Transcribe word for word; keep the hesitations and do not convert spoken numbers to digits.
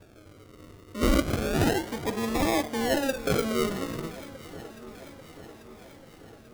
Поднимает вверх.